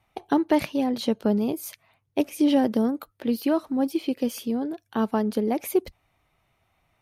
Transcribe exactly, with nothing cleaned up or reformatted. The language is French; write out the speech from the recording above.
impériale japonaise exigea donc plusieurs modifications avant de l'accepter.